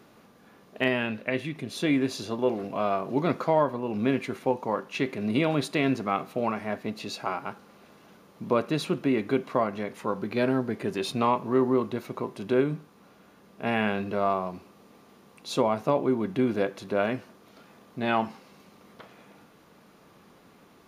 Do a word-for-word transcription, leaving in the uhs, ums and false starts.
And as you can see, this is a little, uh, we're going to carve a little miniature folk art chicken. He only stands about four and a half inches high. But this would be a good project for a beginner because it's not real, real difficult to do. And um, so I thought we would do that today. Now,